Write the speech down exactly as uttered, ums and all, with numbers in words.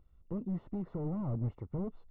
Don't you speak so loud, Mister Phillips.